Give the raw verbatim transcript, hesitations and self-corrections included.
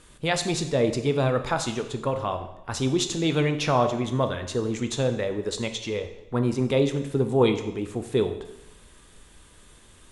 He asked me today to give her a passage up to Godhavn, as he wished to leave her in charge of his mother until his return there with us next year, when his engagement for the voyage would be fulfilled.